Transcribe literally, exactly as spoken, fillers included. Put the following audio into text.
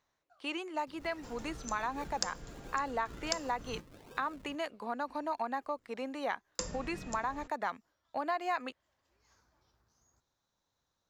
ᱠᱤᱨᱤᱧ ᱞᱟᱹᱜᱤᱫᱮᱢ ᱦᱩᱫᱤᱥ ᱢᱟᱲᱟᱝ ᱟᱠᱟᱫᱟ ᱟᱨ ᱞᱟᱹᱠᱛᱤᱭᱟᱱ ᱞᱟᱹᱜᱤᱫ ᱟᱢ ᱛᱤᱱᱟᱹᱜ ᱜᱷᱚᱱᱚ ᱜᱷᱚᱱᱚ ᱚᱱᱟ ᱠᱚ ᱠᱤᱨᱤᱧ ᱨᱮᱭᱟᱜ ᱦᱩᱫᱤᱥ ᱢᱟᱲᱟᱝ ᱟᱠᱟᱫᱟᱢ ᱚᱱᱟ ᱨᱮᱭᱟᱜ ᱢᱤᱫ